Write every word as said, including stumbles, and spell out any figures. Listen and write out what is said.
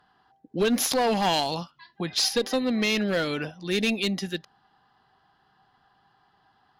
Winslow Hall, which sits on the main road leading into the